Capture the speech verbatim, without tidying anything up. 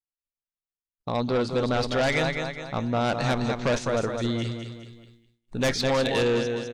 All I'm doing is Middle Mouse Dragon. I'm not having to press the letter V. The next one is